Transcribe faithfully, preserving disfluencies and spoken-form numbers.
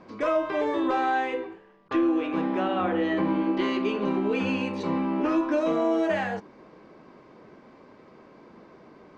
go for a ride, doing the garden, digging the weeds. Who could ask?